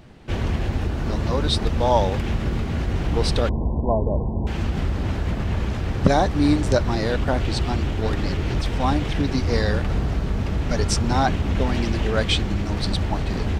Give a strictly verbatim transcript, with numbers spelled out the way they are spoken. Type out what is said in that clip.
you'll notice the ball will start to slide out. That means that my aircraft is uncoordinated. It's flying through the air, but it's not going in the direction the nose is pointed in.